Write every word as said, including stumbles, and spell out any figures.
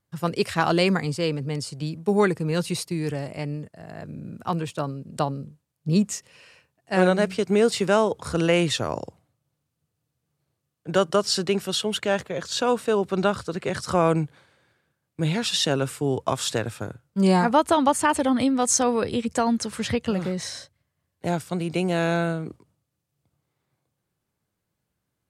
Van ik ga alleen maar in zee met mensen die behoorlijke mailtjes sturen en um, anders dan, dan niet. Maar um, dan heb je het mailtje wel gelezen al. Dat, dat is het ding van soms krijg ik er echt zoveel op een dag dat ik echt gewoon mijn hersencellen voel afsterven. Ja. Maar wat dan? Wat staat er dan in wat zo irritant of verschrikkelijk is? Ja, van die dingen.